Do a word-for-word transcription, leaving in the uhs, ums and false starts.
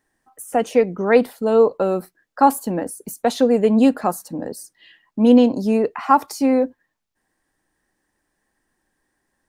such a great flow of customers, especially the new customers, meaning you have to